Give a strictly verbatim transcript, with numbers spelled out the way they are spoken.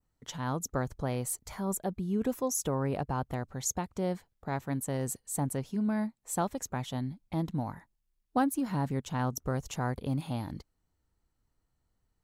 Child's Birthplace tells a beautiful story about their perspective, preferences, sense of humor, self-expression, and more. Once you have your child's birth chart in hand,